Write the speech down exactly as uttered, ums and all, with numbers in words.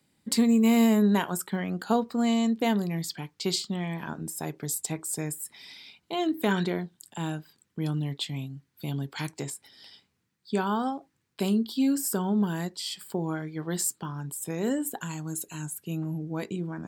Tuning in, that was Corinne Copeland, family nurse practitioner out in Cypress, Texas, and founder of Real Nurturing Family Practice. Y'all, thank you so much for your responses. I was asking what you want